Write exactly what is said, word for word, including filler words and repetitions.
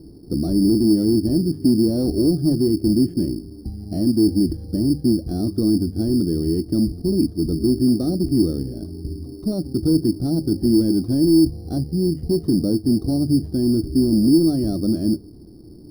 The main living areas and the studio all have air conditioning, and there's an expansive outdoor entertainment area complete with a built-in barbecue area. Plus, the perfect partner to your entertaining, a huge kitchen boasting quality stainless steel Miele oven and